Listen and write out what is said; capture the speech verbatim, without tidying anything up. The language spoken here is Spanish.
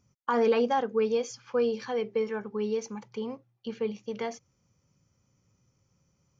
Adelaida Argüelles fue hija de Pedro Argüelles Martín y Felicitas Esteban.